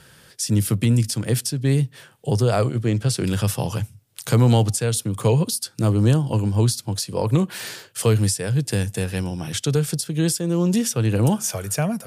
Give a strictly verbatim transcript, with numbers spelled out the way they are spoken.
seine Verbindung zum F C B oder auch über ihn persönlich erfahren. Kommen wir mal aber zuerst mit dem Co-Host, neben mir, eurem Host Maxi Wagner. Freue ich mich sehr, heute den Remo Meister zu begrüßen in der Runde. Salut Remo. Salut zusammen.